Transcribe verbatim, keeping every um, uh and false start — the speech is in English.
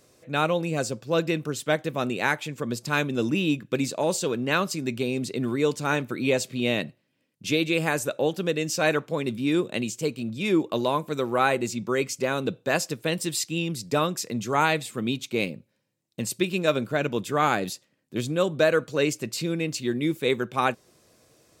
Not only has a plugged-in perspective on the action from his time in the league, but he's also announcing the games in real time for E S P N. J J has the ultimate insider point of view, and he's taking you along for the ride as he breaks down the best defensive schemes, dunks, and drives from each game. And speaking of incredible drives, there's no better place to tune into your new favorite podcast